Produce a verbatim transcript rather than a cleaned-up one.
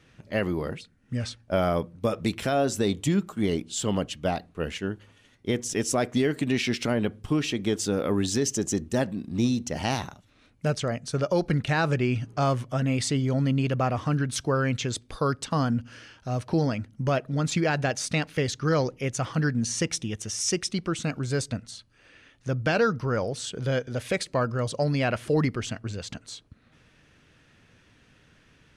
everywhere. Yes. Uh, but because they do create so much back pressure, it's it's like the air conditioner is trying to push against a, a resistance it doesn't need to have. That's right. So the open cavity of an A C, you only need about one hundred square inches per ton of cooling. But once you add that stamp face grill, it's one hundred sixty. It's a sixty percent resistance. The better grills, the, the fixed bar grills, only add a forty percent resistance.